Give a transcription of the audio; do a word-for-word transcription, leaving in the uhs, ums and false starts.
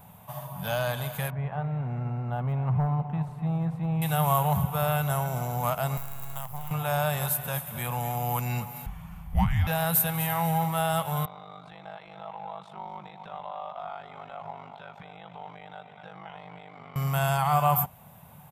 ذلك بأن منهم قسيسين ورهبانا وأنهم لا يستكبرون وإذا سمعوا ما أنزل إلى الرسول ترى أعينهم تفيض من الدمع مما عرفوا